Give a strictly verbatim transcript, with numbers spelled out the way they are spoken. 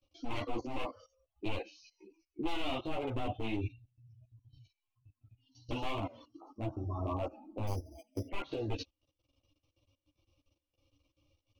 Sparkles monk. Yes. No, no, I'm talking about the the monarch, not the monarch. Uh, the person that